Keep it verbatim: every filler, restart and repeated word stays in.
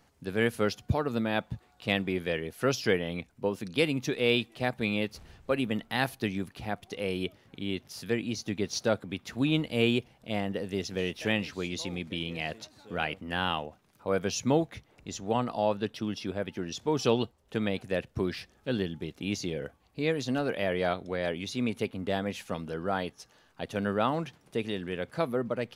The very first part of the map can be very frustrating, both getting to A, capping it, but even after you've capped A, it's very easy to get stuck between A and this very trench where you see me being at right now. However, smoke is one of the tools you have at your disposal to make that push a little bit easier. Here is another area where you see me taking damage from the right. I turn around, take a little bit of cover, but I